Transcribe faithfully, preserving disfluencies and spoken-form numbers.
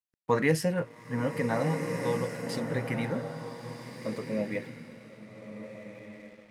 Podría ser, primero que nada, todo lo que siempre he querido, tanto como viajar.